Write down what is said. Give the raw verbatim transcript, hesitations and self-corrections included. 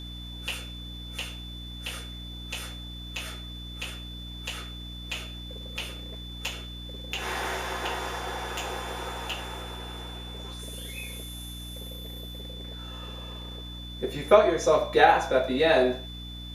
If you felt yourself gasp at the end,